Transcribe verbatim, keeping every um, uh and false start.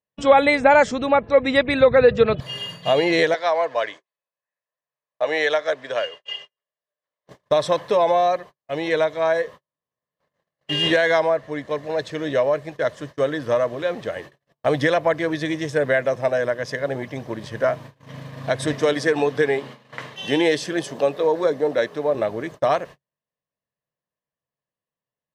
চুয়াল্লিশ ধারা শুধুমাত্র বিজেপির লোকেদের জন্য। আমি এই এলাকা আমার বাড়ি, আমি এলাকার বিধায়ক, তা সত্ত্বেও আমার আমি এলাকায় কিছু জায়গা আমার পরিকল্পনা ছিল যাওয়ার, কিন্তু একশো চুয়াল্লিশ ধারা বলে আমি যাইনি। আমি জেলা পার্টি অফিসে গেছি, সেটা ব্যাটা থানা এলাকা, সেখানে মিটিং করি, সেটা একশো চুয়াল্লিশের মধ্যে নেই। যিনি এসেছিলেন সুকান্তবাবু, একজন দায়িত্ববান নাগরিক, তার